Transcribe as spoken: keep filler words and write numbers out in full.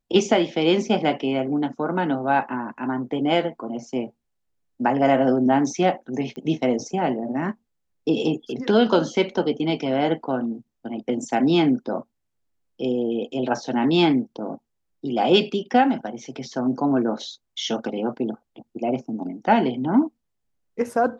esa diferencia es la que de alguna forma nos va a, a mantener con ese, valga la redundancia, dif- diferencial, ¿verdad? Eh, eh, Sí, todo el concepto que tiene que ver con, con el pensamiento, eh, el razonamiento y la ética, me parece que son como los, yo creo que los, los pilares fundamentales, ¿no? exacto.